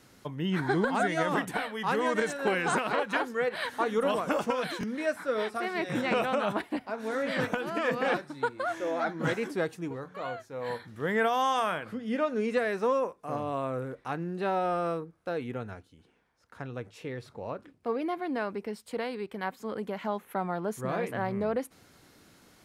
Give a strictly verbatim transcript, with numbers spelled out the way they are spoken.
Me losing 아니야. every time we do this quiz. I'm ready. 아 여러분, 저 준비했어요 사실. 그냥 일어나. I'm wearing like so I'm ready to actually work out. So bring it on. 그 이런 의자에서 어, 앉았다 일어나기. Kind of like chair squat. But we never know because today we can absolutely get help from our listeners. Right? And I noticed